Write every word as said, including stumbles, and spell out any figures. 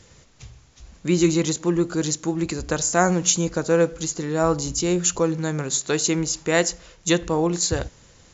видео где республика республики Татарстан ученик который пристрелял детей в школе номер сто семьдесят пять идет по улице